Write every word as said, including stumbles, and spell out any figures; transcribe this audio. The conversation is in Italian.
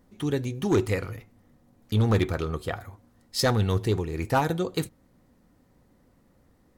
lettura di due terre. I numeri parlano chiaro. Siamo in notevole ritardo e